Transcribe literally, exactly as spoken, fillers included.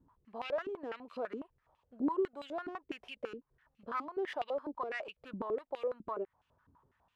ভরালী নামঘরে গুরু দুজনার তিথিতে ভাঙন সবাহ করা একটি বড় পরম্পরা।